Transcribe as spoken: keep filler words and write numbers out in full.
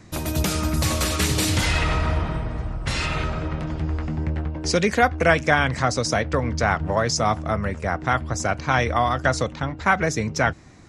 สวัสดีครับรายการข่าวสดสายตรงจาก Voice of America ภาคภาษาไทยออกอากาศสดทั้งภาพและเสียงจาก